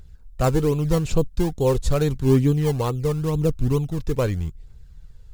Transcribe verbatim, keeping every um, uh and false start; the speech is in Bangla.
তাদের অনুদান সত্ত্বেও কর ছাড়ের প্রয়োজনীয় মানদণ্ড আমরা পূরণ করতে পারিনি।